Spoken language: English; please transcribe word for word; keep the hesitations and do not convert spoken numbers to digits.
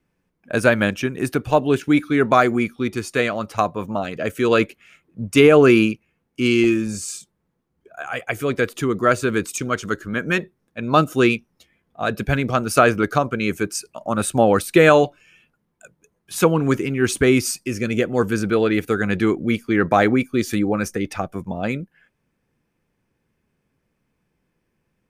as I mentioned, is to publish weekly or bi-weekly to stay on top of mind. I feel like daily is, I, I feel like that's too aggressive. It's too much of a commitment. And monthly, uh, depending upon the size of the company, if it's on a smaller scale, someone within your space is going to get more visibility if they're going to do it weekly or bi-weekly. So you want to stay top of mind.